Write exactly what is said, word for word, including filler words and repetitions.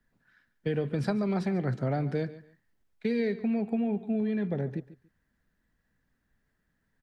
Pero pensando más en el restaurante, ¿qué, cómo, cómo, cómo viene para ti?